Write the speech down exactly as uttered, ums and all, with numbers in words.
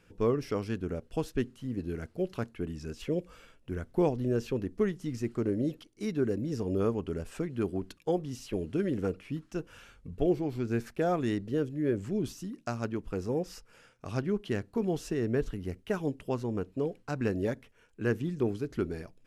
Paul, chargé de la prospective et de la contractualisation, de la coordination des politiques économiques et de la mise en œuvre de la feuille de route Ambition deux mille vingt-huit. Bonjour Joseph Karl et bienvenue à vous aussi à Radio Présence, radio qui a commencé à émettre il y a quarante-trois ans maintenant à Blagnac, la ville dont vous êtes le maire.